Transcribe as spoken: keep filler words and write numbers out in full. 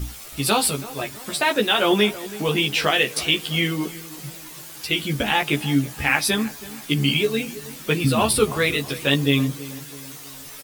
he's also, like, Verstappen, not only will he try to take you take you back if you pass him immediately, but he's also great at defending